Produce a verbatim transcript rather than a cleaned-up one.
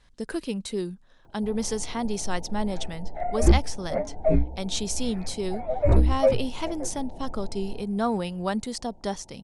The cooking, too, under Missus Handyside's management, was excellent, and she seemed, too, to have a heaven-sent faculty in knowing when to stop dusting.